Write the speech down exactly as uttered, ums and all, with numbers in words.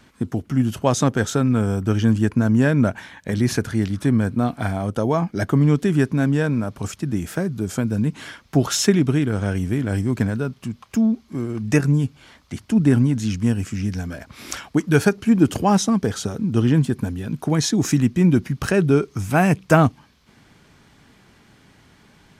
Et pour plus de trois cents personnes d'origine vietnamienne, elle est cette réalité maintenant à Ottawa. La communauté vietnamienne a profité des fêtes de fin d'année pour célébrer leur arrivée, l'arrivée au Canada de tout euh, dernier, des tout derniers, dis-je bien, réfugiés de la mer. Oui, de fait, plus de trois cents personnes d'origine vietnamienne coincées aux Philippines depuis près de vingt ans.